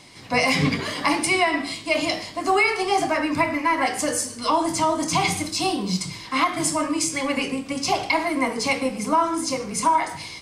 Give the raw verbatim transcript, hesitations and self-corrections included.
But um, I do, um, yeah, yeah, the weird thing is about being pregnant now, like, so it's, all, the, all the tests have changed. I had this one recently where they, they, they check everything now. They check babies' lungs, they check babies' hearts.